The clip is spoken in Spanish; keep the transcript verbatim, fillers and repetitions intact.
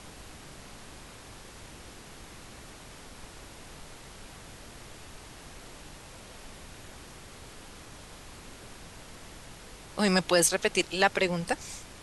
Hoy me puedes repetir la pregunta.